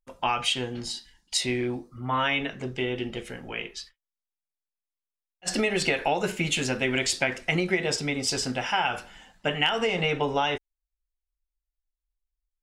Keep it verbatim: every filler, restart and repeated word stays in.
options to mine the bid in different ways. Estimators get all the features that they would expect any great estimating system to have, but now they enable live